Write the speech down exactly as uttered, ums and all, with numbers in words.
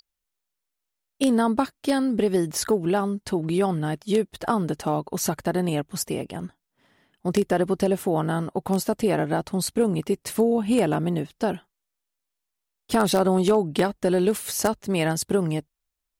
Innan backen bredvid skolan tog Jonna ett djupt andetag och saktade ner på stegen. Hon tittade på telefonen och konstaterade att hon sprungit i två hela minuter. Kanske hade hon joggat eller lufsat mer än sprungit.